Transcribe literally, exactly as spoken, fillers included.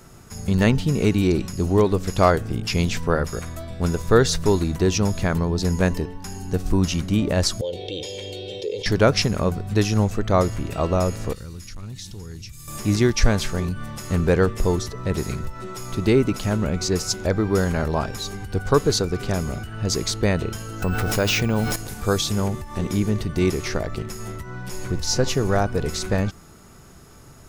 In nineteen eighty-eight, the world of photography changed forever when the first fully digital camera was invented, the Fuji D S one B. The introduction of digital photography allowed for electronic storage, easier transferring, and better post-editing. Today, the camera exists everywhere in our lives. The purpose of the camera has expanded from professional to personal and even to data tracking. With such a rapid expansion,